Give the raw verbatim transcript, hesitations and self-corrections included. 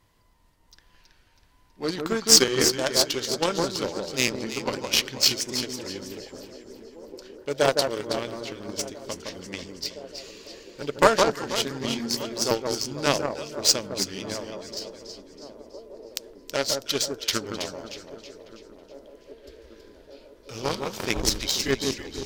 Well, you could say that that's just one result, namely the bunch consisting of three and four. But that's what a non-deterministic function means. And a partial function means the result is null for some domain elements. That's just terminology. A lot of things distribute